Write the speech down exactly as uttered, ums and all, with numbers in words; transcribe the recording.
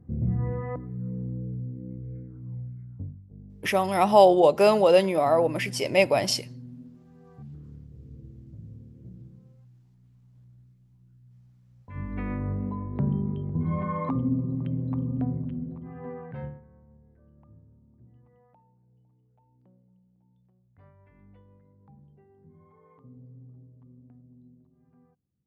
生，然后我跟我的女儿我们是姐妹关系。